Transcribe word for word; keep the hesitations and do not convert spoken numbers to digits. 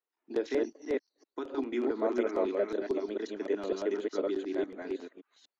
De fet, pot conviure amb altres realitats econòmiques que tenen les seves pròpies dinàmiques.